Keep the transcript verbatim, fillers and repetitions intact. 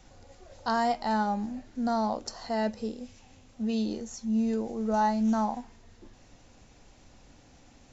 I am not happy with you right now.